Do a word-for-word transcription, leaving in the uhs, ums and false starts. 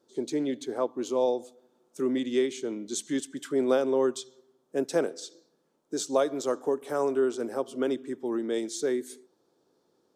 continued to help resolve through mediation disputes between landlords and tenants. This lightens our court calendars and helps many people remain safe